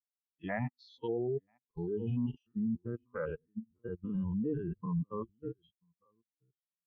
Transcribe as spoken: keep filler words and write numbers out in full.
Jackson range interpret has been omitted from posters.